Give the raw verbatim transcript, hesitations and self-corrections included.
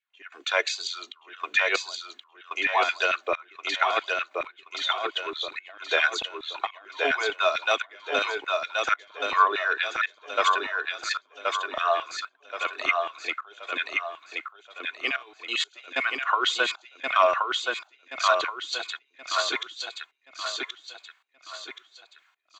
Kid from Texas is the real Texas is the real He wound up, uh, he wound up, uh, his college was, his dad's was, his dad's with uh, another, with uh, another, earlier, earlier, and you know, when you see him in person, in person, in person, such a, such a, such a, such a,